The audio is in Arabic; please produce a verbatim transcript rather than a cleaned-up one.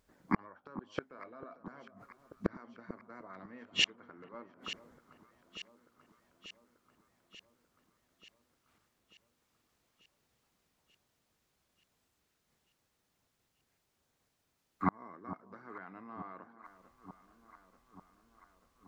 ما انا رحتها في الشتاء. لا لا، دهب دهب دهب دهب عالمية في الشتاء، خلي بالك. اه لا، دهب يعني انا رحت